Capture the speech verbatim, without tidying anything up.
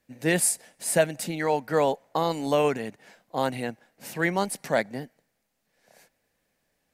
This seventeen-year-old girl unloaded on him, three months pregnant,